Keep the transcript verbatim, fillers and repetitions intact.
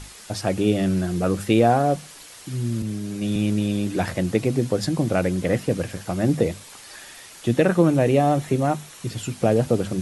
Pasa aquí en Andalucía, mm, ni, ni la gente que te puedes encontrar en Grecia perfectamente. Yo te recomendaría encima irse a sus playas porque son